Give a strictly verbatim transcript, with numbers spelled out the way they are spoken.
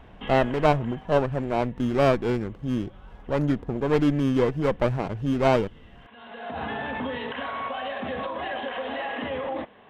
ตามไม่ได้ผมเพิ่งเข้ามาทำงานปีแรกเองอ่ะพี่วันหยุดผมก็ไม่ได้มีเยอะที่จะไปหาพี่ได้